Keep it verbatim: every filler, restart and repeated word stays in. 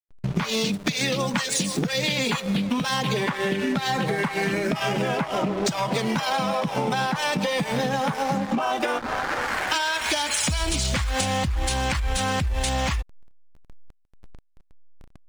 We feel this way, my girl, my girl. Talking about my girl, my girl. I've got sunshine.